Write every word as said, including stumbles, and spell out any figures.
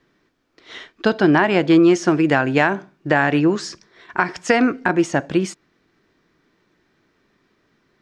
Toto nariadenie som vydal ja, Darius, a chcem, aby sa prísne